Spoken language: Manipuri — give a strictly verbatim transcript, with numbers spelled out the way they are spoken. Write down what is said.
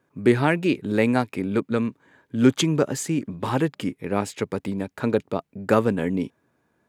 ꯕꯤꯍꯥꯔꯒꯤ ꯂꯩꯉꯥꯛꯀꯤ ꯂꯨꯞꯂꯝ ꯂꯨꯆꯤꯡꯕ ꯑꯁꯤ ꯚꯥꯔꯠꯀꯤ ꯔꯥꯁꯇ꯭ꯔꯄꯇꯤꯅ ꯈꯟꯒꯠꯄ ꯒꯚꯔꯅꯔꯅꯤ꯫